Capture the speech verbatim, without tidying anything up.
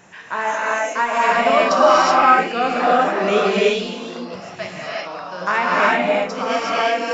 I, I have no choice because of the I have no choice